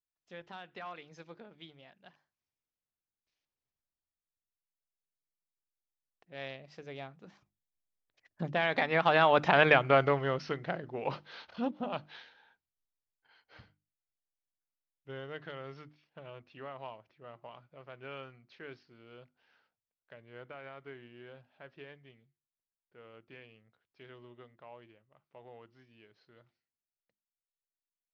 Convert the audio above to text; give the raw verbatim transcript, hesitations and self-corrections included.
就是它的凋零是不可避免的。对，是这个样子。但是感觉好像我弹了两段都没有顺开过。对，那可能是呃题外话吧，题外话。但反正确实感觉大家对于 happy ending 的电影接受度更高一点吧，包括我自己也是。